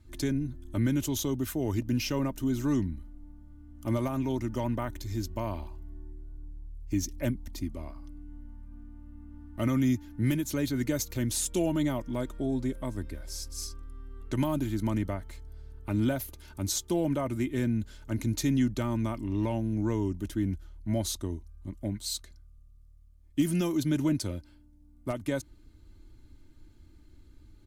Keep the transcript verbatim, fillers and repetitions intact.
In, a minute or so before, he'd been shown up to his room, and the landlord had gone back to his bar, his empty bar. And only minutes later the guest came storming out like all the other guests, demanded his money back, and left and stormed out of the inn and continued down that long road between Moscow and Omsk. Even though it was midwinter, that guest